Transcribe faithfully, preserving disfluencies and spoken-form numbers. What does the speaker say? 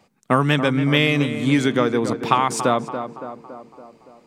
I remember many years ago there was a pastor